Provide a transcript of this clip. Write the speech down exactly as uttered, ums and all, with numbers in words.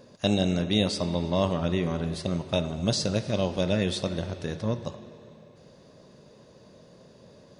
أن النبي صلى الله عليه وعليه وسلم قال: من مس ذكره فلا يصلي حتى يتوضأ.